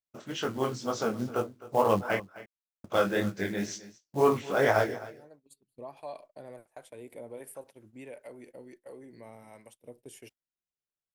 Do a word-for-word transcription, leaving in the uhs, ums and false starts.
future goals مثلًا إن أنت تتمرّن حاجة بدل تنس، golf أي حاجة. أنا بُص بصراحة أنا ما اضحكش عليك، أنا بقى لي فترة كبيرة أوي، أوي، أوي ما ما اشتركتش في